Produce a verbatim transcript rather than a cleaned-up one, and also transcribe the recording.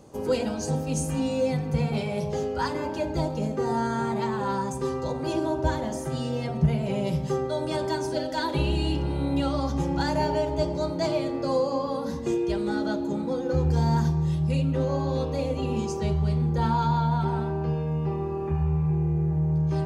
fueron suficientes para que te quedaras conmigo para siempre. No me alcanzó el cariño para verte contento. Te amaba como loca y no te diste cuenta.